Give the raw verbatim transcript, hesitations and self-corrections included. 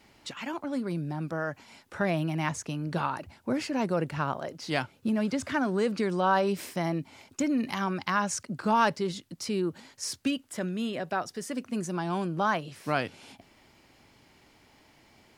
I don't really remember praying and asking God, where should I go to college? Yeah. You know, you just kind of lived your life and didn't um, ask God to to speak to me about specific things in my own life. Right.